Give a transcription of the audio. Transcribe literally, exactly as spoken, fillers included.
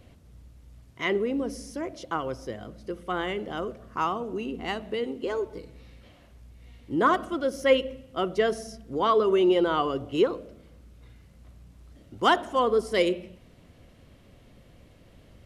And we must search ourselves to find out how we have been guilty. Not for the sake of just wallowing in our guilt, but for the sake